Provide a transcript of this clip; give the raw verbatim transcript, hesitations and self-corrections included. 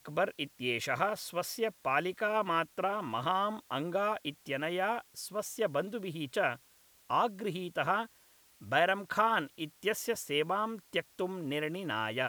अक्बर् इत्येषः स्वस्य पालिकामात्रा महाम् अङ्गा इत्यनया स्वस्य बन्धुभिः च आगृहीतः बैरम् खान् इत्यस्य सेवां त्यक्तुं निर्णिनाय